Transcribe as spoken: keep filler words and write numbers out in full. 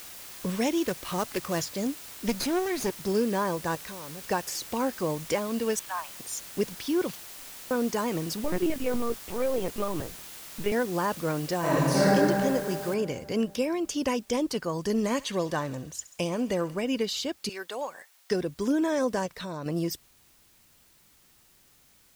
Ready to pop the question? The jewelers at Blue Nile dot com have got sparkle down to a science with beautiful grown diamonds worthy of your most brilliant moment. They're lab-grown diamonds, independently graded and guaranteed identical to natural diamonds. And they're ready to ship to your door. Go to Blue Nile dot com and use